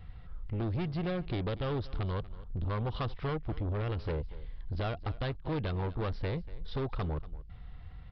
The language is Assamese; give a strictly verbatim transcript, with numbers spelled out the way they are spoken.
লোহিত জিলাৰ কেইবাটাও স্থানত ধৰ্মশাস্ত্ৰৰ পুথিভঁৰাল আছে, যাৰ আটাইতকৈ ডাঙৰটো আছে চৌখামত।